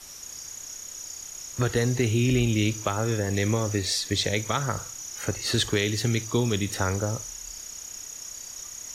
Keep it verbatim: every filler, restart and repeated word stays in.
hvordan det hele egentlig ikke bare vil være nemmere, hvis, hvis jeg ikke var her. Fordi så skulle jeg ligesom ikke gå med de tanker.